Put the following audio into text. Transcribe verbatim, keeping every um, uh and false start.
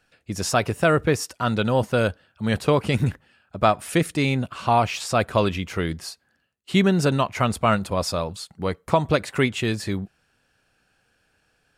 He's a psychotherapist and an author, and we are talking about fifteen harsh psychology truths. Humans are not transparent to ourselves. We're complex creatures who...